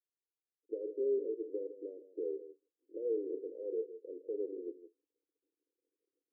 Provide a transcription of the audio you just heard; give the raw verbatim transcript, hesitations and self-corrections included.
While Jay has advanced mass skills, Mary is an artist and full of music.